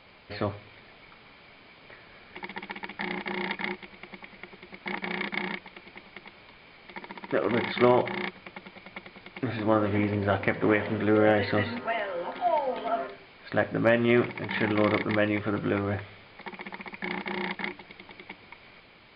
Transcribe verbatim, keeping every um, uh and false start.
eso. Little bit slow. This is one of the reasons I kept away from Blu-ray I S Os. Select the menu, it should load up the menu for the Blu-ray.